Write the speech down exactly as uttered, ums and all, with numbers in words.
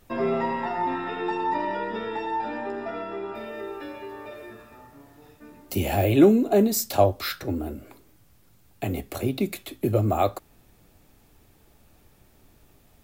Die Heilung eines Taubstummen. Eine Predigt über Markus.